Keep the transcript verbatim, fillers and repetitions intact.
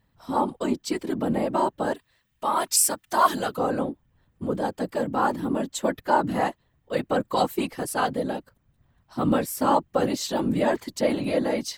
हम ओहि चित्र बनयबा पर पाँच सप्ताह लगौलहुँ मुदा तकर बाद हमर छोटका भाय ओहि पर कॉफी खसा देलक। हमर सब परिश्रम व्यर्थ चलि गेल अछि।